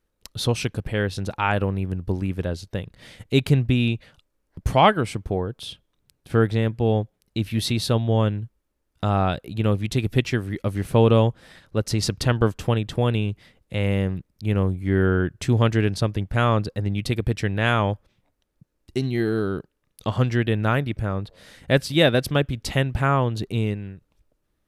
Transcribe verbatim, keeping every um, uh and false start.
social comparisons, I don't even believe it as a thing. It can be progress reports. For example, if you see someone, uh, you know, if you take a picture of your, of your photo, let's say September of twenty twenty, and, you know, you're two hundred and something pounds, and then you take a picture now and you're one hundred ninety pounds, that's, yeah, that's might be ten pounds in